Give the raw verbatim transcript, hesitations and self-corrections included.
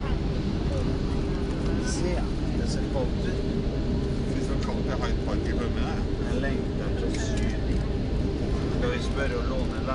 Se, det ser gott ut. Hvis du kan til Hyde Park i formiddag? En lengte til syvning. Skal vi spørre å låne